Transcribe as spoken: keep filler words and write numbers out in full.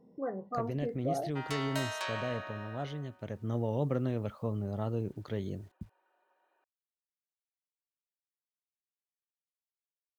Кабінет міністрів України складає повноваження перед новообраною Верховною Радою України.